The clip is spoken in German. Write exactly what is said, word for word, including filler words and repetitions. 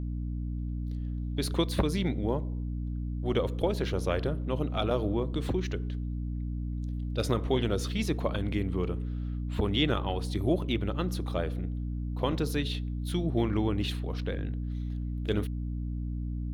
Bis kurz vor sieben Uhr wurde auf preußischer Seite noch in aller Ruhe gefrühstückt. Dass Napoleon das Risiko eingehen würde, von Jena aus die Hochebene anzugreifen, konnte sich zu Hohenlohe nicht vorstellen. Denn im